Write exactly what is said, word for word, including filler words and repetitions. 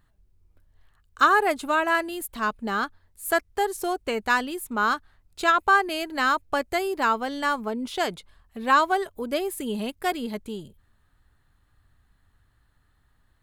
આ રજવાડાની સ્થાપના સત્તરસો તેતાલીસમાં ચાંપાનેરના પતઈ રાવલના વંશજ રાવલ ઉદયસિંહે કરી હતી.